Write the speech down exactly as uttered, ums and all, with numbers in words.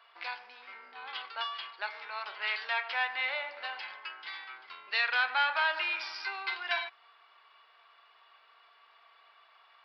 Caminaba la flor de la canela, derramaba lisura.